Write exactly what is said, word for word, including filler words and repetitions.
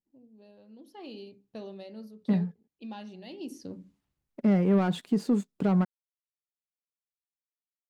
Eu não sei, pelo menos o que eu É. imagino é isso. É, eu acho que isso para